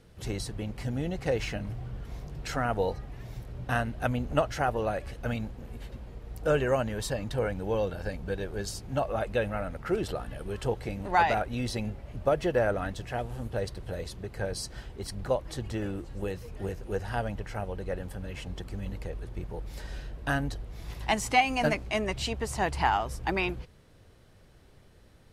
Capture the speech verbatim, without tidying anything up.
have been communication, travel, and I mean not travel like I mean earlier on you were saying touring the world, I think, but it was not like going around on a cruise liner. We're talking right. about using budget airline to travel from place to place because it's got to do with, with, with having to travel to get information, to communicate with people. And and staying in and the in the cheapest hotels. I mean